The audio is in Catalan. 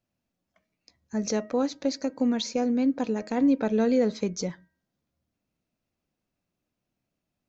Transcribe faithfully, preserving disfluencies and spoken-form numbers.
Al Japó es pesca comercialment per la carn i per l'oli del fetge.